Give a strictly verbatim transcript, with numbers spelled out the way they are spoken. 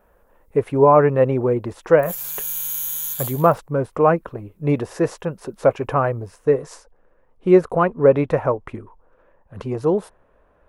If you are in any way distressed, and you must most likely need assistance at such a time as this, he is quite ready to help you, and he is also